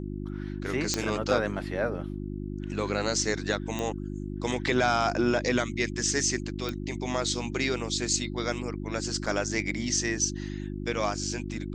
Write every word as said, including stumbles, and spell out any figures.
Creo sí, que se, se nota, nota demasiado. Logran hacer ya como, como que la, la- el ambiente se siente todo el tiempo más sombrío. No sé si juegan mejor con las escalas de grises, pero hace sentir